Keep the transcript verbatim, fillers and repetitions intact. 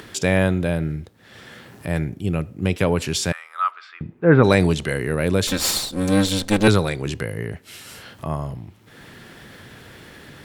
stand and and you know make out what you're saying. And obviously, there's a language barrier, right? Let's just there's just there's a language barrier. Um,